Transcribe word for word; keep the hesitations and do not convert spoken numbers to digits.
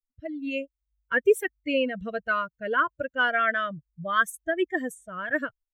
साफल्ये अतिसक्तेन भवता कलाप्रकाराणां वास्तविकः सारः